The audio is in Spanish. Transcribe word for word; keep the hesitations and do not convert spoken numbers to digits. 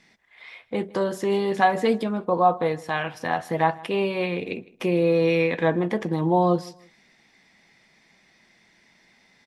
Entonces, a veces yo me pongo a pensar, o sea, ¿será que, que realmente tenemos